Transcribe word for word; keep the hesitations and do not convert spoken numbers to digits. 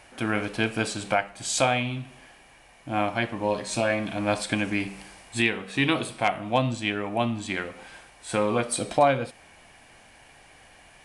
derivative, this is back to sine, uh, hyperbolic sine, and that's going to be zero. So you notice the pattern, one, zero, one, zero. So let's apply this.